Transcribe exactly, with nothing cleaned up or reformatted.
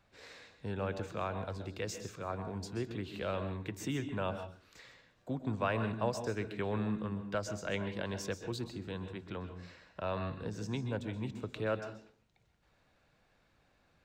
Die Leute fragen, also die Gäste fragen uns wirklich ähm, gezielt nach guten Weinen aus der Region und das ist eigentlich eine sehr positive Entwicklung. Ähm, es ist nicht, natürlich nicht verkehrt,